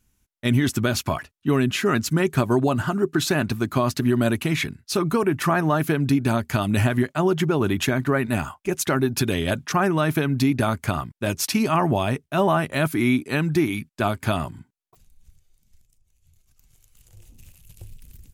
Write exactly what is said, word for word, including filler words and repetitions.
And here's the best part. Your insurance may cover one hundred percent of the cost of your medication. So go to try life M D dot com to have your eligibility checked right now. Get started today at try life M D dot com. That's T R Y L I F E M D dot com.